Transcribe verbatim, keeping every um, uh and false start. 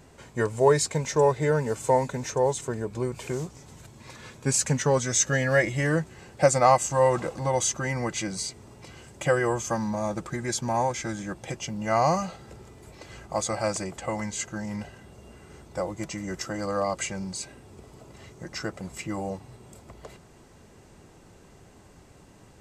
your voice control here and your phone controls for your Bluetooth. This controls your screen right here. Has an off-road little screen which is carryover from uh, the previous model. It shows you your pitch and yaw. Also has a towing screen that will get you your trailer options, your trip and fuel.